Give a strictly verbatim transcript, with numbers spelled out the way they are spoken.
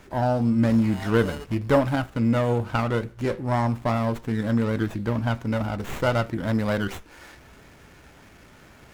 all menu driven. You don't have to know how to get ROM files to your emulators. You don't have to know how to set up your emulators.